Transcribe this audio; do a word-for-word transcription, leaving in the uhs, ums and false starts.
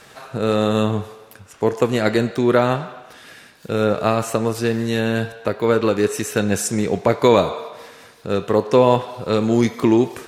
sportovní agentura a samozřejmě takovéhle věci se nesmí opakovat. Proto můj klub